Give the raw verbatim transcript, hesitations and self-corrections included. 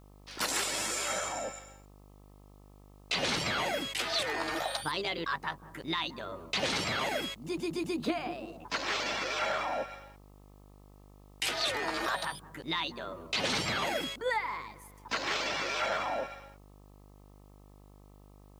ファイナルアタックライド ディディディディケイアタックライドブラスト